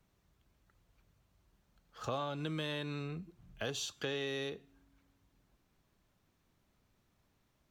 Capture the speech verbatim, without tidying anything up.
خانم عشق